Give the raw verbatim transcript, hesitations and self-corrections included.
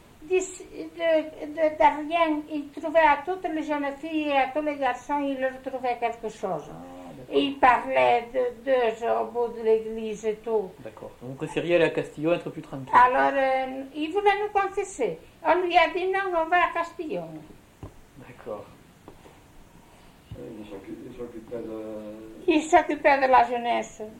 de, de, de rien, il trouvait à toutes les jeunes filles et à tous les garçons, il leur trouvait quelque chose. Ah, il parlait d'eux au bout de l'église et tout. D'accord. Vous préfériez aller à Castillon, être plus tranquille. Alors, euh, il voulait nous confesser. On lui a dit non, on va à Castillon. D'accord. Il s'occupait de... Il s'occupait de la jeunesse.